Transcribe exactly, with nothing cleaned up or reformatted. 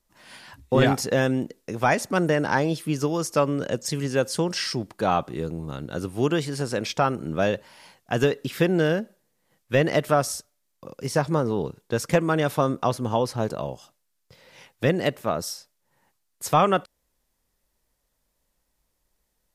Und ja. ähm, weiß man denn eigentlich, wieso es dann äh, Zivilisationsschub gab irgendwann? Also wodurch ist das entstanden? Weil, also ich finde, wenn etwas, ich sag mal so, das kennt man ja von, aus dem Haushalt auch. Wenn etwas zweihundert